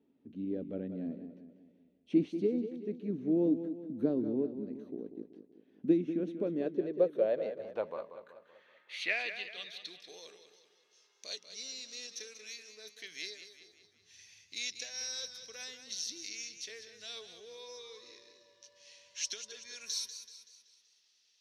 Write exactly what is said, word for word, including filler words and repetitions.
Ги обороняет. Частенько-таки волк голодный ходит, да еще с помятыми боками вдобавок. Сядет он в ту пору, поднимет рыло кверху и так пронзительно воет, что на версту